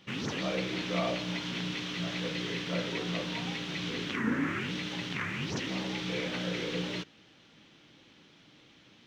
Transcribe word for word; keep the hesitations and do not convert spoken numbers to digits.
Vale, cuidado.